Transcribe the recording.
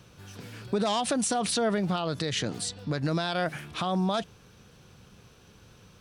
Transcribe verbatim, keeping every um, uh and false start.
with often self-serving politicians. But no matter how much